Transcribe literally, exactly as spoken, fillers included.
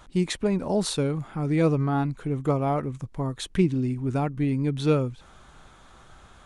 He explained also how the other man could have got out of the park speedily without being observed.